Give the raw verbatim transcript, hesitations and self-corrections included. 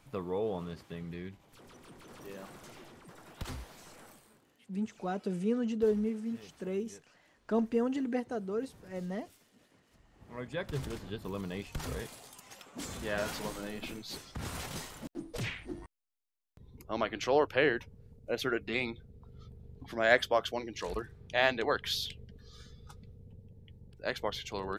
the roll on this thing, dude. Yeah. vinte e quatro, vindo de dois mil e vinte e três, campeão de Libertadores, é, né? Our objective for this is just eliminations, right? Yeah, it's eliminations. Oh, my controller paired. I just heard a ding for my Xbox One controller, and it works. The Xbox controller works.